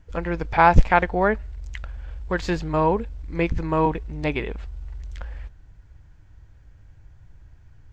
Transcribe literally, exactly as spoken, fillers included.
under the path category where it says mode, make the mode negative.